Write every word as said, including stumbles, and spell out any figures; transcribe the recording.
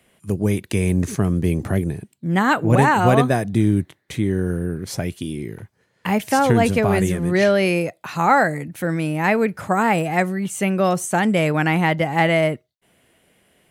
the weight gained from being pregnant? Not what well. Did, what did that do to your psyche? Or I felt like it was image? really hard for me. I would cry every single Sunday when I had to edit